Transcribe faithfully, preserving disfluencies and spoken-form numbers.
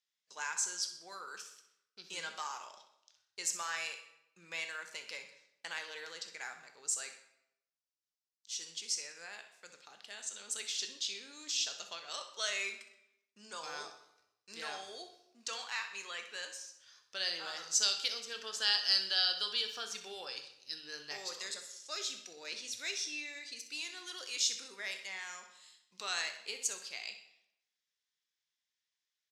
glasses worth mm-hmm. in a bottle is my manner of thinking. And I literally took it out. Michael was like, shouldn't you say that for the podcast? And I was like, shouldn't you shut the fuck up? Like, no. Wow. No. Yeah. Don't at me like this. But anyway, um, so Caitlin's going to post that, and uh, there'll be a fuzzy boy in the next Oh, one. There's a fuzzy boy. He's right here. He's being a little ishaboo right now, but it's okay.